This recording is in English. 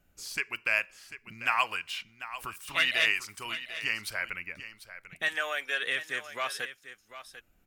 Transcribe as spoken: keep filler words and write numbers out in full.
sit with that sit with knowledge, knowledge for three and, days and until three games days happen again. Games happen again. And knowing that if, if, if Russ had if, if Russ had